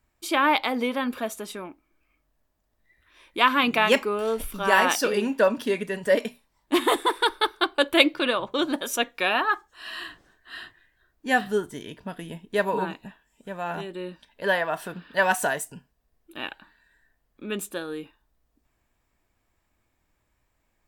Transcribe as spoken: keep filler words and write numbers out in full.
jeg er lidt af en præstation. Jeg har engang yep. gået fra... Jeg så en... ingen domkirke den dag. Hvordan kunne det overhovedet lade sig gøre? Jeg ved det ikke, Marie. Jeg var Nej, ung. Jeg var... Det det. Eller jeg var fem. Jeg var seksten. Ja. Men stadig.